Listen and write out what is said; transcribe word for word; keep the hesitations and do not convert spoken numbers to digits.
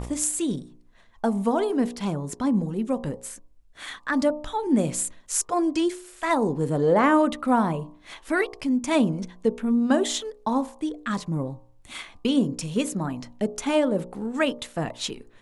The Sea, a volume of tales by Morley Roberts. And upon this Spondy fell with a loud cry, for it contained the promotion of the Admiral, being to his mind a tale of great virtue,